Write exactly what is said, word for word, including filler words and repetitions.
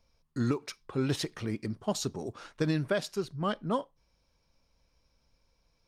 looked politically impossible, then investors might not